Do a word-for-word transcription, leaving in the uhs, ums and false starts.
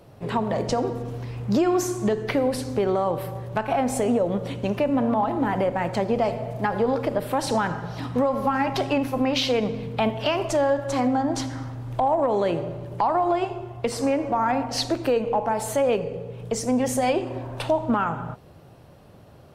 thông đại chúng. Use the clues below. Và các em sử dụng những cái manh mối mà đề bài cho dưới đây. Now you look at the first one. Provide information and entertainment orally. Orally, it's meant by speaking or by saying. It's when you say talk more.